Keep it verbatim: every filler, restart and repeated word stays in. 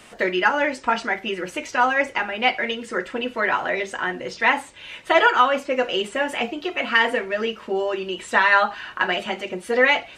thirty dollars, Poshmark fees were six dollars, and my net earnings were twenty-four dollars on this dress. So I don't always pick up ASOS. I think if it has a really cool, unique style, I might tend to consider it.